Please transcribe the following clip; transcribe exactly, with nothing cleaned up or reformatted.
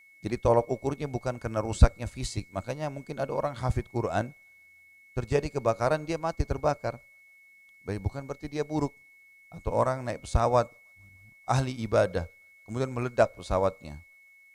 Jadi tolak ukurnya bukan karena rusaknya fisik. Makanya mungkin ada orang hafid Quran, terjadi kebakaran dia mati terbakar. Baik, bukan berarti dia buruk. Atau orang naik pesawat ahli ibadah, kemudian meledak pesawatnya.